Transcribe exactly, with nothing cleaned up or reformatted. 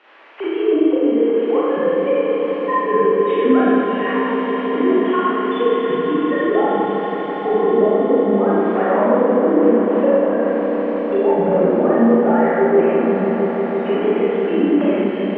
One desire remains to make his peace.